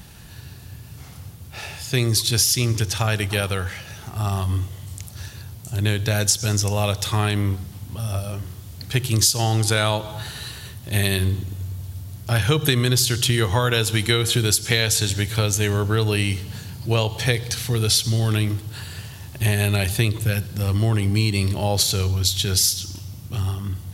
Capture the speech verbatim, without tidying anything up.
things just seem to tie together. Um, I know Dad spends a lot of time uh, picking songs out, and I hope they minister to your heart as we go through this passage, because they were really well picked for this morning. And I think that the morning meeting also was just um,